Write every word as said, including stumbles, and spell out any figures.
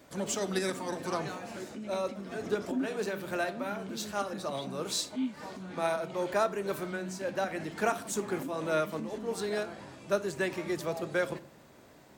Van op zo'n leren van Rotterdam? Uh, de problemen zijn vergelijkbaar, de schaal is anders. Maar het bij elkaar brengen van mensen, daarin de kracht zoeken van, uh, van de oplossingen, dat is denk ik iets wat we berg op